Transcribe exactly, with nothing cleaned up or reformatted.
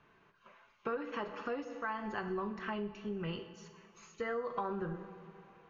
Both had close friends and longtime teammates still on the